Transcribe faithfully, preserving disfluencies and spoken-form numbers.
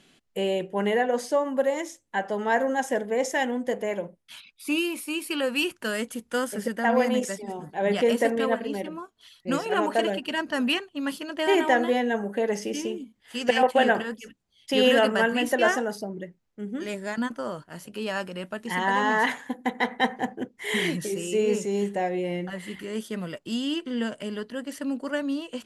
eh, poner a los hombres a tomar una cerveza en un tetero. Sí, sí, sí lo he visto, es chistoso, Ese ese está también es buenísimo. gracioso. A ver Ya, quién ese está termina primero. buenísimo. No, y Eso, las mujeres anótalo que ahí. quieran también, imagínate Sí, gana una. también las mujeres, sí, sí. Sí, sí, de Pero hecho yo bueno, creo que, yo sí, creo que normalmente lo hacen Patricia los hombres. Ujú. les gana a todos, así que ella va a querer participar en eso. Ah, y sí, Sí, sí, está bien. así que dejémoslo. Y lo- el otro que se me ocurre a mí es